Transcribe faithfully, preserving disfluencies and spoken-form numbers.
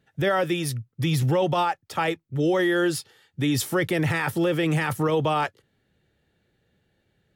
there are these these robot type warriors, these freaking half living, half robot